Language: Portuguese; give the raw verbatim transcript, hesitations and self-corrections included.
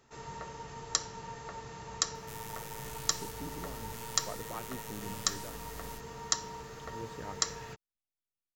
Tudo lá, quase tudo, na verdade. O que você acha?